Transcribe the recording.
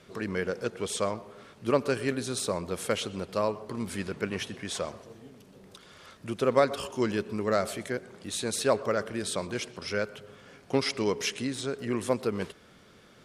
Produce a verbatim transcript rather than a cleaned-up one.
Primeira atuação durante a realização da festa de Natal promovida pela instituição. Do trabalho de recolha etnográfica, essencial para a criação deste projeto, constou a pesquisa e o levantamento